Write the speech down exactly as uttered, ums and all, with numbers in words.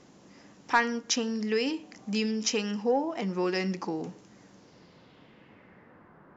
Pan Cheng Lui Lim Cheng Hoe and Roland Goh